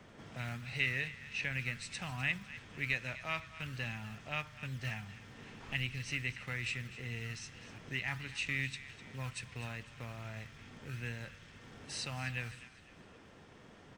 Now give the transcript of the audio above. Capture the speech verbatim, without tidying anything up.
um, here, shown against time, we get that up and down, up and down. And you can see the equation is the amplitude multiplied by the sine of